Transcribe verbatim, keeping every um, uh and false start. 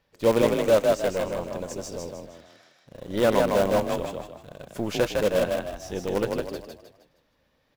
Jag vill inte att vi säljer honom till nästa säsong. Genom den också. Fortsätter det se dåligt ut.